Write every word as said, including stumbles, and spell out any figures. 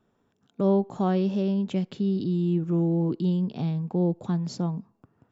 Loh Kok Heng Jackie Yi Ru Ying and Koh Guan Song